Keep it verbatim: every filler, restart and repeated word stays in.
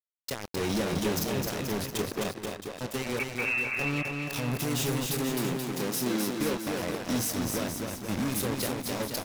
价格一样，就三百六十九万。那这个嗯，航天修复则是六百一十五万，比预售价高涨